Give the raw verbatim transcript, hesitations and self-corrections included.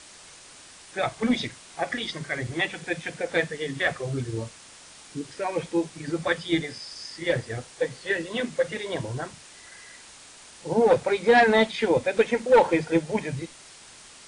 Так, плюсик. Отлично, коллеги. У меня что-то что какая-то бяка вылезла. Написала, что из-за потери связи. А, кстати, связи не было, потери не было, да? Вот, про идеальный отчет. Это очень плохо, если будет